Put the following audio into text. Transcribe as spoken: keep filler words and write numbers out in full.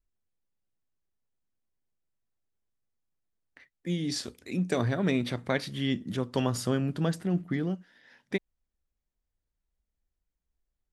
Isso. Então, realmente, a parte de, de automação é muito mais tranquila.